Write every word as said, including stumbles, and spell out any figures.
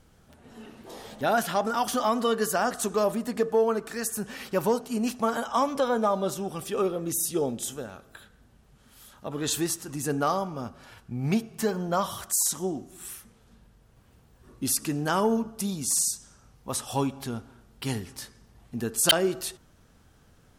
Ja, es haben auch schon andere gesagt, sogar wiedergeborene Christen, ja, wollt ihr nicht mal einen anderen Namen suchen für euer Missionswerk? Aber Geschwister, dieser Name, Mitternachtsruf, ist genau dies, was heute gilt. In der Zeit,